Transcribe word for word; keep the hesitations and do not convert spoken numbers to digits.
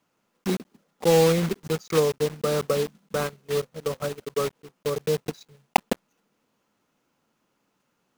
He coined the slogan Bye Bye Bangalore, Hello Hyderabad to format his name.